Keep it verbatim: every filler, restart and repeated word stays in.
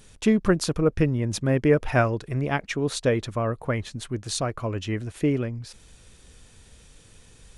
Two principal opinions may be upheld in the actual state of our acquaintance with the psychology of the feelings.